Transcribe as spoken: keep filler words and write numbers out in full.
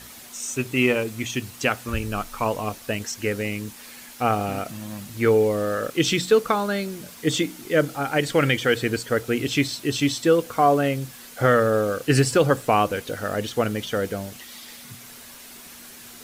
Cynthia, you should definitely not call off Thanksgiving. Uh, mm-hmm. Your is she still calling? Is she? Um, I just want to make sure I say this correctly. Is she? Is she still calling her? Is it still her father to her? I just want to make sure I don't.